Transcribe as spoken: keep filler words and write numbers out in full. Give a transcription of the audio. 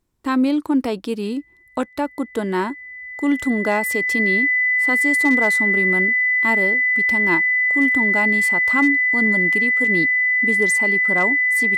तामिल खन्थायगिरि अट्टाकुट्टनआ कुल'थुंगा सेथिनि सासे समब्रा समब्रिमोन आरो बिथाङा कुल'थुंगानि साथाम उनमोनगिरिफोरनि बिजिरसालिफोराव सिबिथाय